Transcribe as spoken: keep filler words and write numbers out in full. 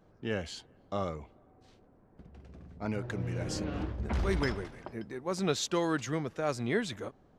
Yes. Oh. I know it couldn't be that simple. Wait, wait, wait, wait. It wasn't a storage room a thousand years ago.